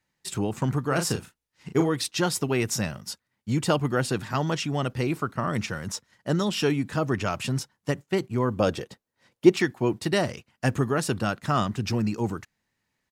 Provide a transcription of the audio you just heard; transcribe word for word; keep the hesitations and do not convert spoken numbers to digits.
tool from Progressive. It works just the way it sounds. You tell Progressive how much you want to pay for car insurance, and they'll show you coverage options that fit your budget. Get your quote today at progressive dot com to join the over